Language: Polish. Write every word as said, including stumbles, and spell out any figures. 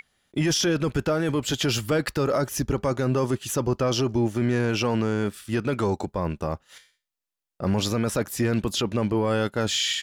I jeszcze jedno pytanie, bo przecież wektor akcji propagandowych i sabotaży był wymierzony w jednego okupanta. A może zamiast akcji N potrzebna była jakaś